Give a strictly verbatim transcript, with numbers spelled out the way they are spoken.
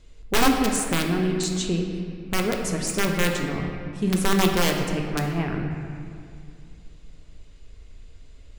One kiss then on each cheek. My lips are still virginal. He has only dared to take my hand.